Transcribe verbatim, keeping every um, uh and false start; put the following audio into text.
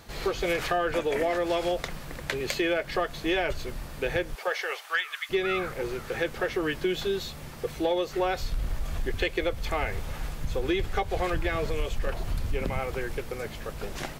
person in charge of the water level. And you see that truck's, yeah, it's, the head pressure is great in the beginning. As it, the head pressure reduces, the flow is less, you're taking up time. So leave a couple hundred gallons in those trucks, get them out of there, get the next truck in.